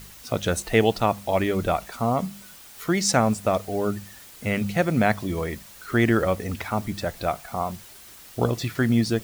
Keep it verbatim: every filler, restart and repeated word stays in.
such as tabletop audio dot com, freesounds dot org, and Kevin MacLeod, creator of incompetech dot com. Royalty-free music